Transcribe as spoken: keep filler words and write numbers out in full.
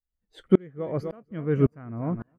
z których go ostatnio wyrzucano,